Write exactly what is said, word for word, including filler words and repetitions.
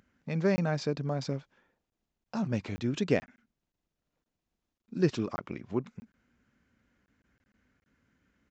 In vain I said to myself, "I'll make her do it again." Little Ugly wouldn't.